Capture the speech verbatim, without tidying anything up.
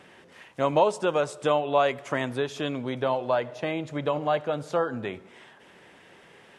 You know, most of us don't like transition. We don't like change. We don't like uncertainty.